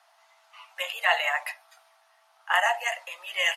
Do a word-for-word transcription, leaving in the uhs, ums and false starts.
Begiraleak. Arabiar Emirer